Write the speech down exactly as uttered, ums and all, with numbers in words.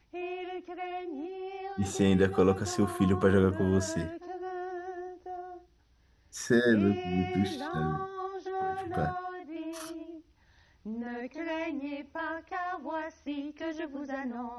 E você ainda coloca seu filho pra jogar com você. Cê é louco, muito Les chave. Pode anges pá. leur dit, ne craignez pas, car voici que je vous annonce